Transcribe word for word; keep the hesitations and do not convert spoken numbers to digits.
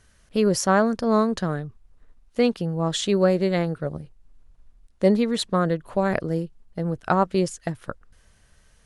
He was silent a long time, thinking while she waited angrily. Then he responded quietly and with obvious effort.